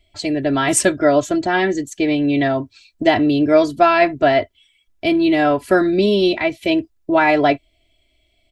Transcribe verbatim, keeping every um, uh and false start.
watching the demise of girls. Sometimes it's giving, you know, that Mean Girls vibe. But, and, you know, for me, I think why I like